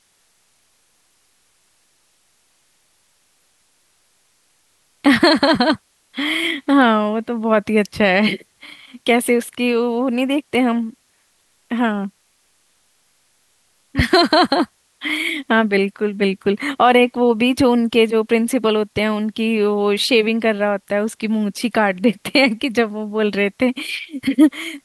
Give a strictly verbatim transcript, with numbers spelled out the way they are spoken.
हाँ, वो तो बहुत ही अच्छा है। कैसे उसकी वो नहीं देखते हम। हाँ। हाँ बिल्कुल बिल्कुल। और एक वो भी जो उनके जो प्रिंसिपल होते हैं उनकी वो शेविंग कर रहा होता है, उसकी मूंछ ही काट देते हैं कि जब वो बोल रहे थे।